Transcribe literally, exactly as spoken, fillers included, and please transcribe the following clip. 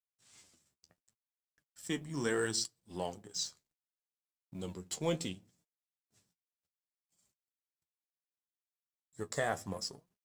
Fibularis longus. Number twenty, your calf muscle.